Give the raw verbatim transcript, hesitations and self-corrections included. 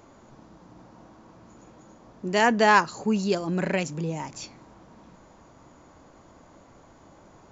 да да охуела мразь блядь